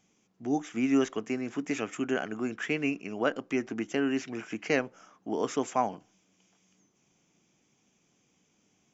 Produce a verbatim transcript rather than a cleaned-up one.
books videos containing footage of children undergoing training in what appeared to be terrorist military camp were also found